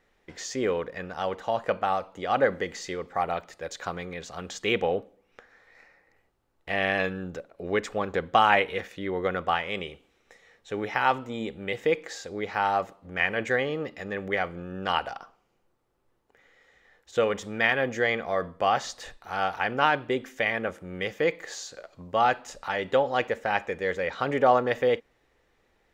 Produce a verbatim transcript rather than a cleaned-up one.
Big Sealed, and I will talk about the other Big Sealed product that's coming is Unstable, and which one to buy if you were going to buy any. So we have the Mythix, we have Mana Drain, and then we have Nada. So it's Mana Drain or bust. Uh, I'm not a big fan of Mythix, but I don't like the fact that there's a one hundred dollar Mythic